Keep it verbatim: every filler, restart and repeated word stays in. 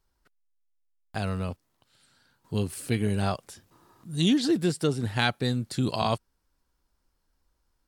I don't know. We'll figure it out. Usually this doesn't happen too often.